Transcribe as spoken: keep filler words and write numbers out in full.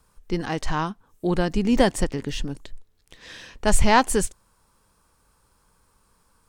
den Altar oder die Liederzettel geschmückt. Das Herz ist